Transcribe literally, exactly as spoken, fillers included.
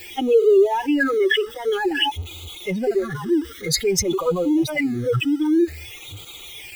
no me afecta nada. Es verdad, es que es el colmo de esta